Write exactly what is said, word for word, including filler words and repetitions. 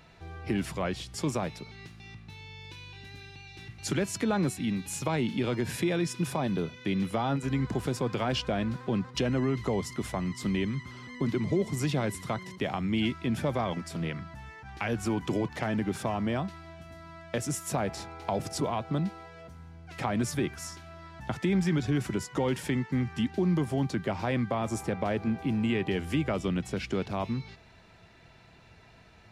hilfreich zur Seite. Zuletzt gelang es ihnen, zwei ihrer gefährlichsten Feinde, den wahnsinnigen Professor Dreistein und General Ghost, gefangen zu nehmen und im Hochsicherheitstrakt der Armee in Verwahrung zu nehmen. Also droht keine Gefahr mehr? Es ist Zeit, aufzuatmen? Keineswegs. Nachdem sie mit Hilfe des Goldfinken die unbewohnte Geheimbasis der beiden in Nähe der Vega-Sonne zerstört haben,